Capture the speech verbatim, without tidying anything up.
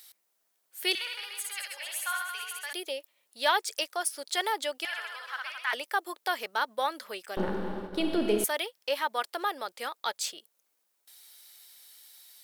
ଫିଲିପିନ୍ସରେ ଉଣେଇଶହ ତେସ୍ତରୀରେ ୟଜ୍ ଏକ ସୂଚନାଯୋଗ୍ୟ ରୋଗ ଭାବେ ତାଲିକାଭୁକ୍ତ ହେବା ବନ୍ଦ ହୋଇଗଲା, କିନ୍ତୁ ଦେଶରେ ଏହା ବର୍ତ୍ତମାନ ମଧ୍ୟ ଅଛି।